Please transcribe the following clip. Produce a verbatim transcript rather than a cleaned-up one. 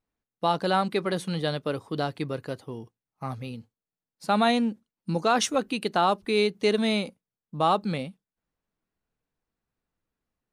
پاک کلام کے پڑھے سنے جانے پر خدا کی برکت ہو، آمین۔ سامعین، مکاشوہ کی کتاب کے تیرہویں باب میں